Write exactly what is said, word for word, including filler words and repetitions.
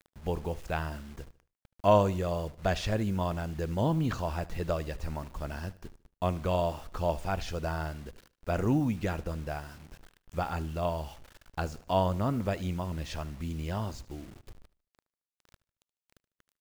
برگفتند آیا بشری مانند ما می‌خواهد هدایتمان کند؟ آنگاه کافر شدند و روی گرداندند و الله از آنان و ایمانشان بی‌نیاز بود.